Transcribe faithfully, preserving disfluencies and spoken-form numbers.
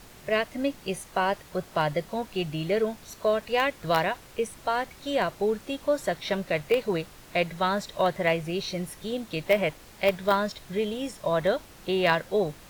प्राथमिक इस्पात उत्पादकों के डीलरों स्कॉटयार्ड द्वारा इस्पात की आपूर्ति को सक्षम करते हुए एडवांस्ड ऑथराइजेशन स्कीम के तहत advanced release order A R O